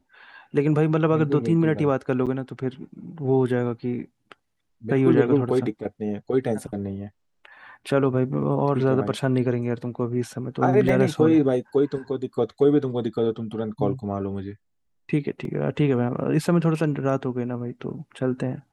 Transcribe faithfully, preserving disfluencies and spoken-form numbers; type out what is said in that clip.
लेकिन भाई मतलब अगर दो बिल्कुल तीन बिल्कुल मिनट ही भाई। बात कर लोगे ना तो फिर वो हो जाएगा कि सही हो बिल्कुल जाएगा बिल्कुल, थोड़ा कोई सा। दिक्कत नहीं है, कोई है ना? टेंशन नहीं है। चलो भाई, और ठीक है ज़्यादा भाई। परेशान नहीं करेंगे यार तुमको अभी इस समय, तो अरे अभी जा नहीं रहे हैं नहीं, सोने। कोई भाई, कोई तुमको दिक्कत, कोई भी तुमको दिक्कत हो, तुम तुरंत कॉल हम्म, घुमा लो मुझे। ठीक है ठीक है ठीक है भाई, इस समय थोड़ा सा रात हो गई ना भाई, तो चलते हैं।